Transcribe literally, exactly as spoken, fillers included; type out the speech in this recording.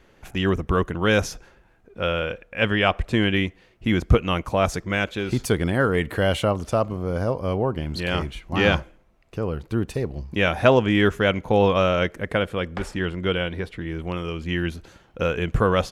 the year with a broken wrist. Uh, every opportunity he was putting on classic matches. He took an air raid crash off the top of a hell, uh, War Games yeah. cage. Wow. Yeah. Killer. Through a table. Yeah. Hell of a year for Adam Cole. Uh, I, I kind of feel like this year is going to go down in history as one of those years uh, in pro wrestling